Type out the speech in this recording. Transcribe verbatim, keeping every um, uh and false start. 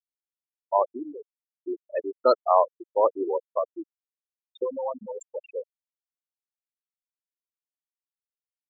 or image is edited out before it was published, so no one knows for sure.